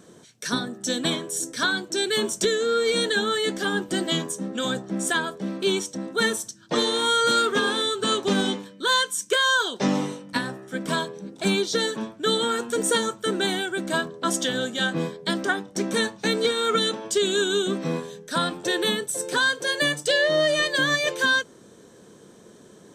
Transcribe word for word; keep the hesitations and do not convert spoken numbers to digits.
Continents, continents, do you know your continents? North, south, east, west, all around the world. Let's go! Africa, Asia, North and South America, Australia, Antarctica, and Europe too. Continents, continents, do you know your continents?